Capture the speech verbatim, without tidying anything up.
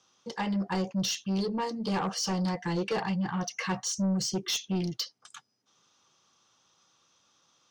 Mit einem alten Spielmann, der auf seiner Geige eine Art Katzenmusik spielt.